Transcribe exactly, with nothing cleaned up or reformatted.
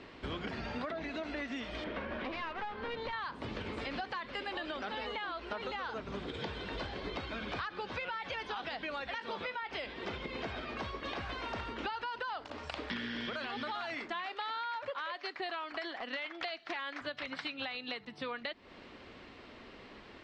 ഇവിടെ ഇതുണ്ട് ചേച്ചി. അവിടെ ഒന്നുമില്ല, എന്തോ തട്ടുന്നുണ്ടെന്ന്. ഒന്നുമില്ല ഒന്നുമില്ല. ആ കുപ്പി മാറ്റി വെച്ചോ. കുപ്പി മാറ്റ്. Go go go. Time out. ആദ്യത്തെ റൗണ്ടിൽ രണ്ട് ക്യാൻസ് ഫിനിഷിംഗ് ലൈനിൽ എത്തിച്ചുകൊണ്ട്